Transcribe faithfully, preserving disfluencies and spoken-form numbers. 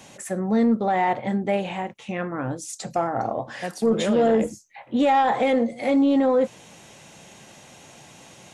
and Lindblad, and they had cameras to borrow. That's which really was, nice. Yeah. And, and, you know, if